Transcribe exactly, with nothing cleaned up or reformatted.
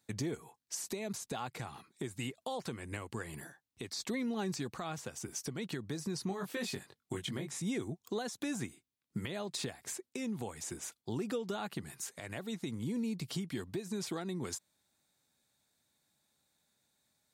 Do. Stamps dot com is the ultimate no-brainer. It streamlines your processes to make your business more efficient, which makes you less busy. Mail checks, invoices, legal documents, and everything you need to keep your business running with